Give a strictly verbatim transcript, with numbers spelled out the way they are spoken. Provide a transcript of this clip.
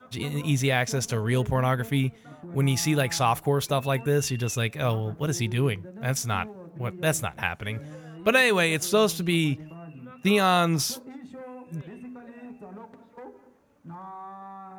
easy access to real pornography. When you see like softcore stuff like this, you're just like, oh, well, what is he doing? That's not what. That's not happening. But anyway, it's supposed to be Theon's